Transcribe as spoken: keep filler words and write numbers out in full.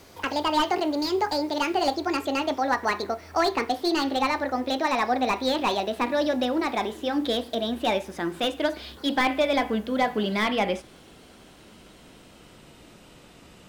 Atleta de alto rendimiento e integrante del equipo nacional de polo acuático. Hoy campesina entregada por completo a la labor de la tierra y al desarrollo de una tradición que es herencia de sus ancestros y parte de la cultura culinaria de